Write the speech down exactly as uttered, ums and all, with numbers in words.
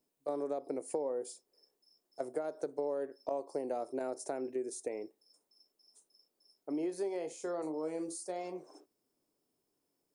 bundled up into fours. I've got the board all cleaned off. Now it's time to do the stain. I'm using a Sherwin-Williams stain.